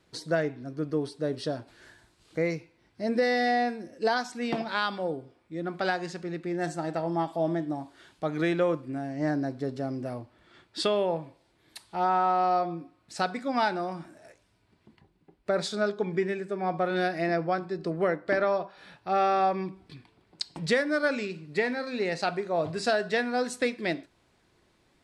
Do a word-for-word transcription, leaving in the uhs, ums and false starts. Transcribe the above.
dive. Nagdo-dose dive siya. Okay? And then, lastly, yung ammo. Yun ang palagi sa Pilipinas. Nakita ko mga comment, no? Pag reload, na yan, nagja-jam daw. So, um, sabi ko nga, no? Personal kong binili itong mga baril na and I wanted to work. Pero, um, generally, generally, sabi ko, doon sa general statement,